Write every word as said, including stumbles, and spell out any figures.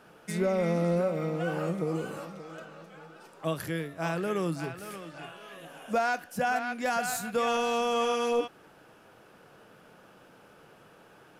آخه اهل روزه وقت تنگ است و